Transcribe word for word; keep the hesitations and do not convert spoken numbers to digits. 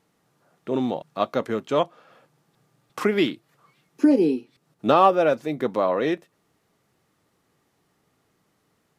또는 뭐 아까 배웠죠? pretty. pretty. Now that I think about it,